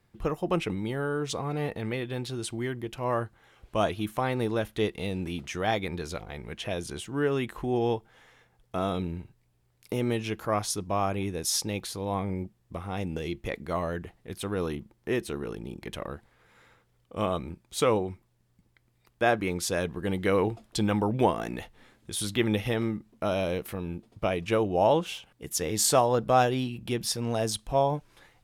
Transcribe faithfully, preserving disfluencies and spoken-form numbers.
put a whole bunch of mirrors on it and made it into this weird guitar. But he finally left it in the Dragon design, which has this really cool um, image across the body that snakes along behind the pick guard. It's a really, it's a really neat guitar. Um, so that being said, we're gonna go to number one. This was given to him uh, from by Joe Walsh. It's a solid body Gibson Les Paul,